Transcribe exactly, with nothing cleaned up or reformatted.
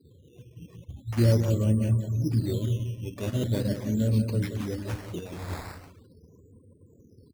Byagabanya ku buryo bugaragara ingaruka z'ibiyobyabwenge.